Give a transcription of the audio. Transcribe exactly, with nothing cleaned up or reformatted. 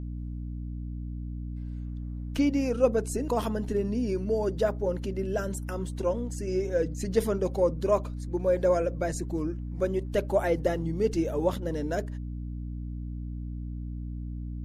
kii di Robertson koo xamante ne nii moo jàppoon kii di Lance Armstrong si si jëfandikoo drogue bu mooy dawal bicycle ba ñu teg ko ay daan yu métti wax na ne nag